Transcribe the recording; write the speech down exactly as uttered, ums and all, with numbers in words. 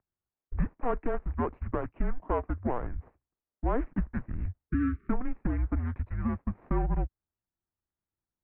This podcast is brought to you by Kim Crawford Wines. Life is busy. There's so many things that you need to do this with so little